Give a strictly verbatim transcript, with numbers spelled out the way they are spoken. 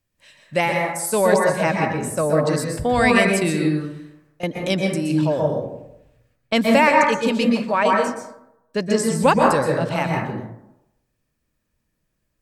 that source of happiness. So we're just pouring into an empty hole. In fact, it can be quite the disruptor of happiness.